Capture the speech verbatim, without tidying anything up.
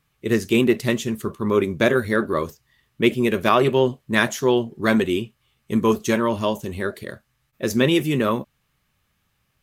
It has gained attention for promoting better hair growth, making it a valuable natural remedy in both general health and hair care. As many of you know,